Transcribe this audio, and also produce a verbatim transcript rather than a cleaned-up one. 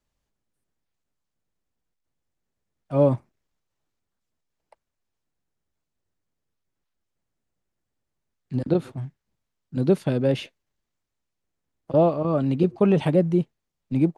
اه. نضيفها. نضيفها يا باشا. اه اه، نجيب كل الحاجات دي. نجيب